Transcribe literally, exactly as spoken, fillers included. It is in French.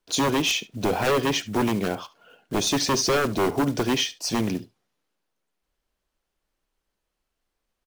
Zürich de Heinrich Bullinger, le successeur de Huldrych Zwingli.